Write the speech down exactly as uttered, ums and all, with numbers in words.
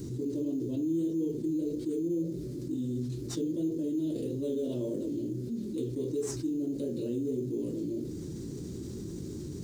కొంతమంది వన్ ఇయర్లో పిల్లలకేమో ఈ చెంపల పైన ఎర్రగా రావడము, లేకపోతే స్కిన్ అంతా డ్రై అయిపోవడము,